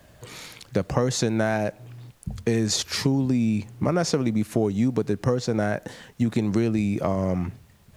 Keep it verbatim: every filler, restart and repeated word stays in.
the person that is truly, not necessarily before you, but the person that you can really um,